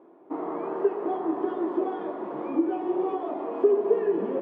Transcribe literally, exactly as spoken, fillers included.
C'est comme ça le soir, vous allez voir, c'est